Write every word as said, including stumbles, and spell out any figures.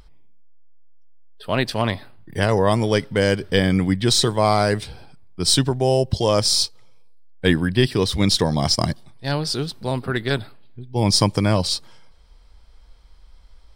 twenty twenty. Yeah, we're on the lake bed, and we just survived the Super Bowl plus a ridiculous windstorm last night. Yeah, it was it was blowing pretty good. It was blowing something else.